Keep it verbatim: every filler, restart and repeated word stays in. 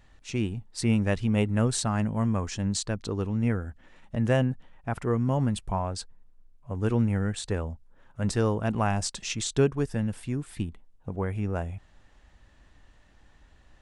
She, seeing that he made no sign or motion, stepped a little nearer, and then, after a moment's pause, a little nearer still, until at last she stood within a few feet of where he lay.